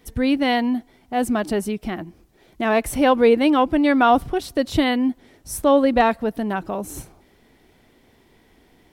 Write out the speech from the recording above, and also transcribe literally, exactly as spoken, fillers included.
Breathe in as much as you can. Now exhale, breathing. Open your mouth. Push the chin slowly back with the knuckles.